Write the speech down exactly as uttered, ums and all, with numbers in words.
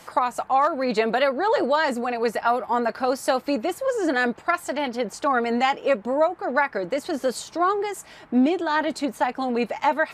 across our region, but it really was when it was out on the coast, Sophie. This was an unprecedented storm in that it broke a record. This was the strongest mid-latitude cyclone we've ever had.